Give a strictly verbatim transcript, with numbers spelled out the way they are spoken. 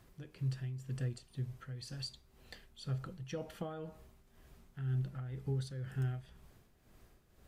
that contains the data to be processed. So I've got the job file, and I also have